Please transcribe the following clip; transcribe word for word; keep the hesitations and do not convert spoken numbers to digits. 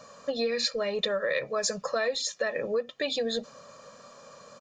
Years later it was enclosed that it would be usable.